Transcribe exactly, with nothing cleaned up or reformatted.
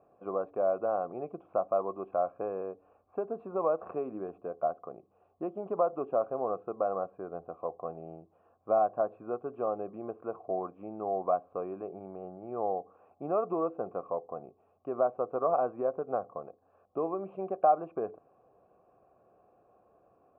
تجربهش کردم اینه که تو سفر با دوچرخه سه تا چیزا باید خیلی بهش دقت کنی. یکی این که باید دوچرخه مناسب برای مسیرت انتخاب کنی و تجهیزات جانبی مثل خورجین و وسایل ایمنی و اینا رو درست انتخاب کنی که وسط راه اذیتت نکنه. دومیش این که قبلش به